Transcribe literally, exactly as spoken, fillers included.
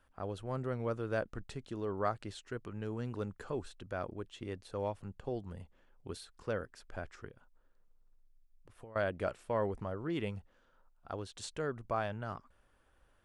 I was wondering whether that particular rocky strip of New England coast about which he had so often told me was Clerix Patria. Before I had got far with my reading, I was disturbed by a knock.